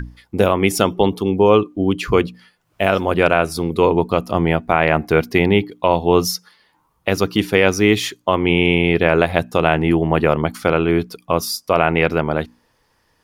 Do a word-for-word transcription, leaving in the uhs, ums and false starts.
de a mi szempontunkból úgy, hogy elmagyarázzunk dolgokat, ami a pályán történik, ahhoz ez a kifejezés, amire lehet találni jó magyar megfelelőt, az talán érdemel egy